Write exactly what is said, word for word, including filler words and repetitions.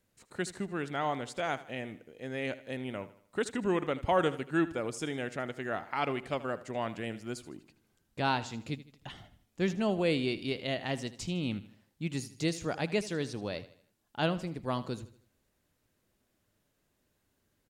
Chris Cooper is now on their staff, and and they and you know Chris Cooper would have been part of the group that was sitting there trying to figure out how do we cover up Ja'Wuan James this week. Gosh, and could there's no way you, you, as a team you just disrupt. I guess there is a way. I don't think the Broncos.